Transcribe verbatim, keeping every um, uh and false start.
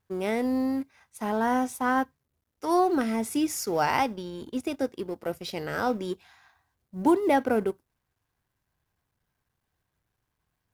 Dengan salah satu mahasiswa di Institut Ibu Profesional di Bunda Produk